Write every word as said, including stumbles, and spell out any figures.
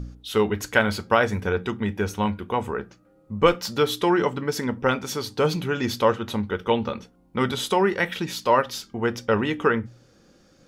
So it's kind of surprising that it took me this long to cover it. But the story of the missing apprentices doesn't really start with some cut content. No, the story actually starts with a reoccurring